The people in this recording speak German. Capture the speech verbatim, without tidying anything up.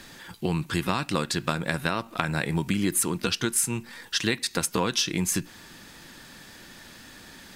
Um Privatleute beim Erwerb einer Immobilie zu unterstützen, schlägt das Deutsche Institut